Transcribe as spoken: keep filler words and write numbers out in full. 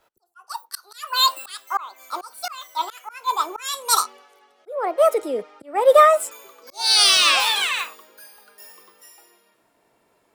We want to dance with you. You ready, guys?